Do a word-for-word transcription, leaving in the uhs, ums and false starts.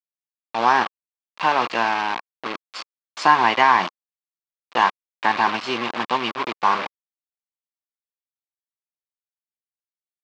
เพราะว่าถ้าเราจะสร้างรายได้จากการทำอาชีพเนี่ยมันต้องมีผู้ติดตาม